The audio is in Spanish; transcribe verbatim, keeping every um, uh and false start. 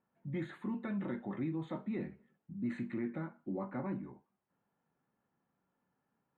Disfrutan recorridos a pie, bicicleta o a caballo.